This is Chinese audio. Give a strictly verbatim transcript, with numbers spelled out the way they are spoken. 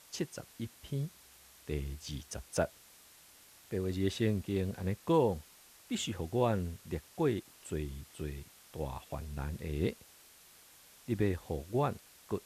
七十一篇第二十节。白话字圣经安尼讲，必须互阮掠过最最大患难的，你要互阮搁